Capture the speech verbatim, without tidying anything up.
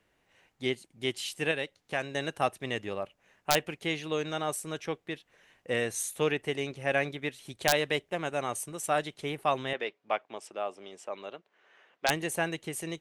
Geç, geçiştirerek kendilerini tatmin ediyorlar. Hyper casual oyundan aslında çok bir e, storytelling, herhangi bir hikaye beklemeden aslında sadece keyif almaya bek bakması lazım insanların. Bence sen de kesinlikle